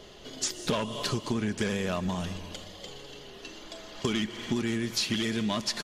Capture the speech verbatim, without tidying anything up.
স্তব্ধ করে দেয় আমায় ফরিদপুরের ঝিলের মাঝখানে